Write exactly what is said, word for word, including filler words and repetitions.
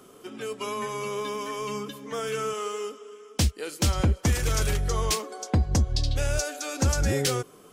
Любовь моя, я знаю, ты далеко, между нами год.